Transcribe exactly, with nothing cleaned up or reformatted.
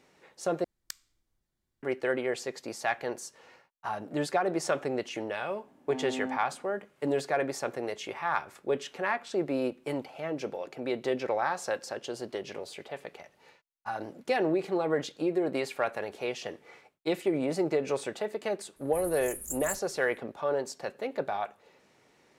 something every thirty or sixty seconds. Um, there's got to be something that you know, which mm-hmm. is your password, and there's got to be something that you have, which can actually be intangible. It can be a digital asset, such as a digital certificate. Um, again, we can leverage either of these for authentication. If you're using digital certificates, one of the necessary components to think about